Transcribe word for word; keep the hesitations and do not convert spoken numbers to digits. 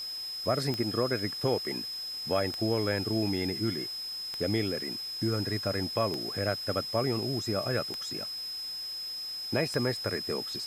Varsinkin Roderick Thorpin, vain kuolleen ruumiini yli, ja Millerin, Yön ritarin paluu herättävät paljon uusia ajatuksia. Näissä mestariteoksissa